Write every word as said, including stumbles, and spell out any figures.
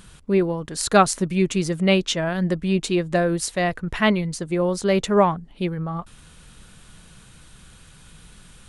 We will discuss the beauties of nature and the beauty of those fair companions of yours later on, he remarked.